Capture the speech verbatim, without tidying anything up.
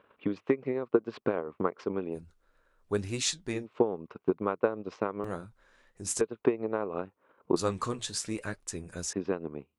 He was thinking of the despair of Maximilian, when he should be informed that Madame de Saint Méran, instead of being an ally, was unconsciously acting as his enemy.